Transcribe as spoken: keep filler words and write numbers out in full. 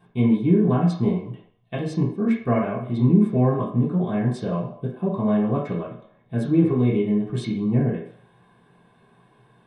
In the year last named, Edison first brought out his new form of nickel iron cell with alkaline electrolyte, as we have related in the preceding narrative.